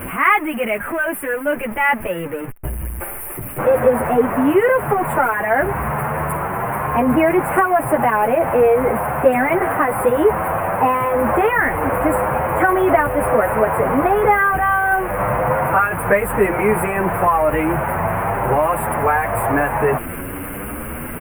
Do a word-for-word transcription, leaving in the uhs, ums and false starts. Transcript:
Had to get a closer look at that baby. It is a beautiful trotter, and here to tell us about it is Darren Hussey. And Darren, just tell me about this horse. What's it made out of? Uh, it's basically a museum quality, lost wax method